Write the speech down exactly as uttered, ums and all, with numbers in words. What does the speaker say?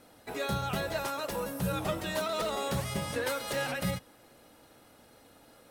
على